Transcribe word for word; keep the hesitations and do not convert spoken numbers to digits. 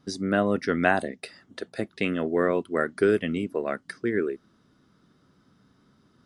It is melodramatic, depicting a world where good and evil are clearly defined.